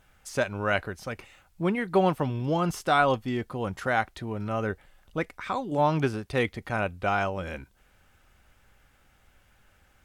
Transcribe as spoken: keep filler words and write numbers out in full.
setting records. Like, when you're going from one style of vehicle and track to another, like, how long does it take to kind of dial in?